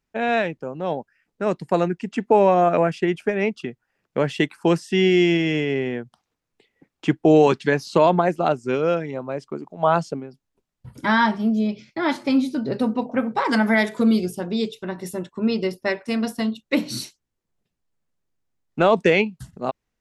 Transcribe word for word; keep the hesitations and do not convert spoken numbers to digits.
É, então, não. Não, eu tô falando que, tipo, eu achei diferente. Eu achei que fosse, tipo, tivesse só mais lasanha, mais coisa com massa mesmo. Ah, entendi. Não, acho que tem de tudo. Eu tô um pouco preocupada, na verdade, comigo, sabia? Tipo, na questão de comida, eu espero que tenha bastante peixe. Não, tem.